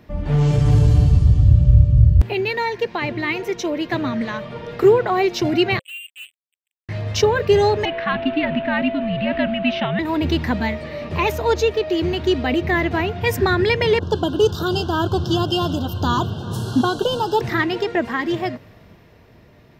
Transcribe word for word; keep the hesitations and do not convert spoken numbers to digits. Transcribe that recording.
Indian oil की pipeline से चोरी का मामला। क्रूड ऑयल चोरी में चोर गिरोह में खाकी के अधिकारी व मीडिया कर्मी भी शामिल होने की खबर। एसओजी की टीम ने की बड़ी कार्रवाई। इस मामले में लिप्त बगड़ी थानेदार को किया गया गिरफ्तार। बगड़ी नगर थाने के प्रभारी है